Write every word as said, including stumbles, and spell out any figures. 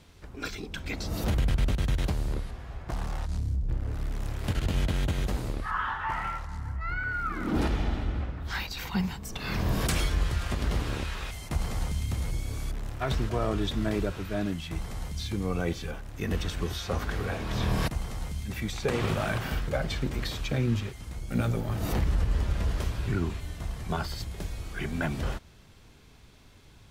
Nothing to get it. I need to find that stone. As the world is made up of energy, sooner or later, the energies will self-correct. And if you save a life, you actually exchange it for another one. You must remember.